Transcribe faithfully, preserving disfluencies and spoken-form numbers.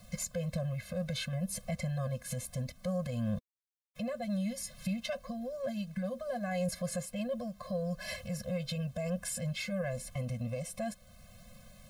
is spent on refurbishments at a non-existent building. In other news, Future Coal, a global alliance for sustainable coal, is urging banks, insurers and investors